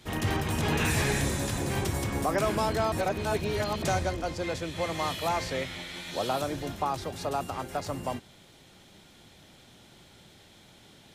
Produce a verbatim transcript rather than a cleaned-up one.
Magandang umaga. Karating lagi ang dagang kanselasyon po ng mga klase. Wala na rin pong pasok sa lahat ng antas ng pamilya.